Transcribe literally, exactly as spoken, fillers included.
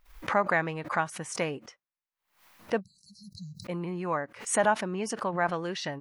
programming across the state. The in New York set off a musical revolution,